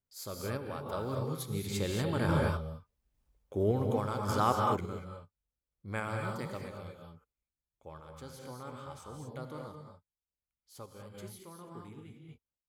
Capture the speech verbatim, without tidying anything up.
सगळें वातावरणूच निर्शेल्लें मरे हांगां. कोण कोणाक जाप करना, मेळनात एकामेकांक. कोणाच्याच तोंडार हांसो म्हणटा तो ना. सगळ्यांचींच तोंडां पडिल्लीं.